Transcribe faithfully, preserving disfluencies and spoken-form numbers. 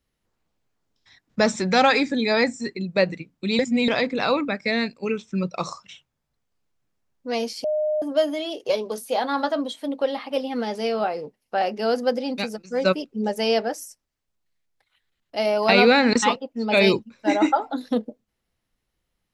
بس ده رأيي في الجواز البدري. قولي لي رأيك الأول، بعد كده نقول في المتأخر. ماشي. جواز بدري يعني بصي انا عامه بشوف ان كل حاجه ليها مزايا وعيوب، فالجواز بدري انتي لا بالظبط. ذكرتي المزايا بس. آه وانا أيوة، أنا لسه معاكي في قلت المزايا عيوب. دي بصراحه.